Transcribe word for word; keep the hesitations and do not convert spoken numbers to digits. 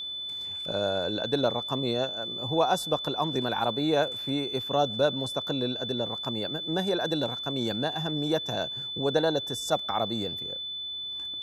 الأدلة الرقمية، هو أسبق الأنظمة العربية في إفراد باب مستقل للأدلة الرقمية. ما هي الأدلة الرقمية؟ ما أهميتها ودلالة السبق عربيا فيها؟